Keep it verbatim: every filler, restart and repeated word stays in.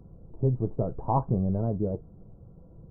kids would start talking, and then I'd be like,